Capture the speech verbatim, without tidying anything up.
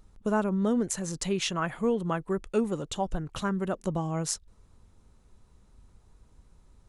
Without a moment's hesitation, I hurled my grip over the top and clambered up the bars.